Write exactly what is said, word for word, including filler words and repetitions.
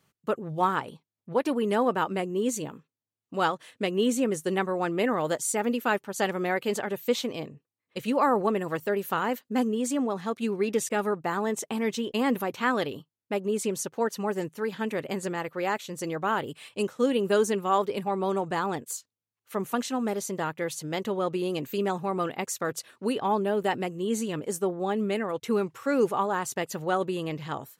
But why? What do we know about magnesium? Well, magnesium is the number one mineral that seventy-five percent of Americans are deficient in. If you are a woman over thirty-five, magnesium will help you rediscover balance, energy, and vitality. Magnesium supports more than three hundred enzymatic reactions in your body, including those involved in hormonal balance. From functional medicine doctors to mental well-being and female hormone experts, we all know that magnesium is the one mineral to improve all aspects of well-being and health.